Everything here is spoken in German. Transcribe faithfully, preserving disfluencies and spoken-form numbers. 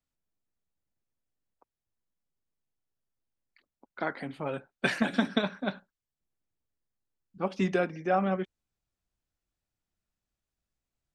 Gar keinen Fall. Doch, die, da- die Dame habe ich.